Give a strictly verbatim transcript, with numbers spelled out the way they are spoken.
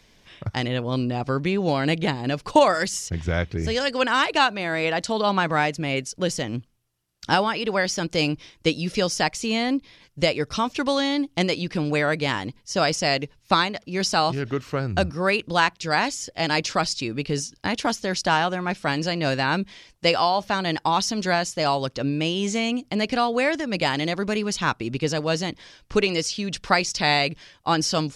And it will never be worn again, of course. Exactly. So like when I got married, I told all my bridesmaids, listen, I want you to wear something that you feel sexy in, that you're comfortable in, and that you can wear again. So I said, find yourself yeah, good friend. a great black dress, and I trust you because I trust their style. They're my friends. I know them. They all found an awesome dress. They all looked amazing, and they could all wear them again, and everybody was happy because I wasn't putting this huge price tag on some